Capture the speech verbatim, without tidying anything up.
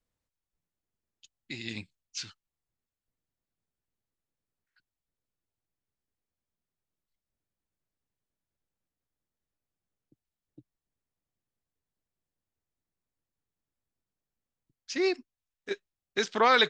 Y su- sí, e- es probable